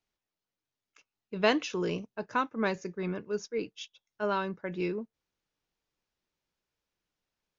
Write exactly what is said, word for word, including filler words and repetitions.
Eventually, a compromise agreement was reached, allowing Pardue.